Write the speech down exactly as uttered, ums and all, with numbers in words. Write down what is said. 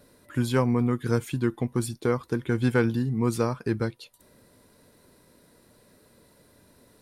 Plusieurs monographies de compositeurs tels que Vivaldi, Mozart et Bach.